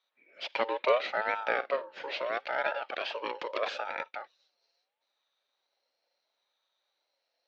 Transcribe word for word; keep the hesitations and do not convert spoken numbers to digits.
Scaduto suo mandato, fu senatore e presidente del Senato.